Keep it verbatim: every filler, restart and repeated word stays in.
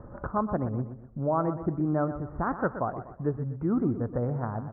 company wanted to be known to sacrifice this duty that they had